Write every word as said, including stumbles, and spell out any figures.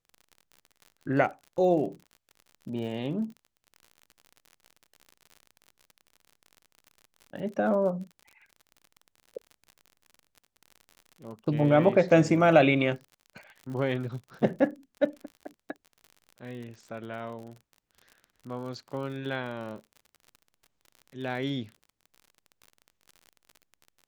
La O. Bien. Ahí está. Okay, supongamos que está encima de la línea. Bueno. Ahí está la O. Vamos con la, la I.